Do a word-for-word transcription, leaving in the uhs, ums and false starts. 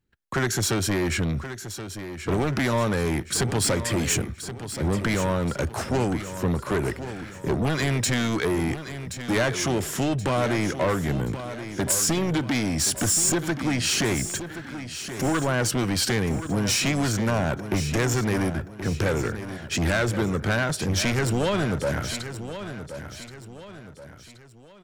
Critics Association, Critics Association. But it went beyond a simple citation. It went beyond a quote from a critic. It went into a the actual full-bodied argument that seemed to be specifically shaped for Last Movie Standing when she was not a designated competitor. She has been in the past, and she has won in the past.